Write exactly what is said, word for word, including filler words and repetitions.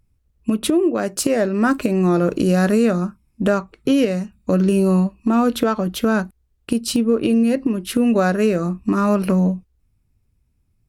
mucungwa acel ma kingolo iye aryo dok iye olingo ma ocwak ocwak kicibo inget mucungwa aryo ma olu.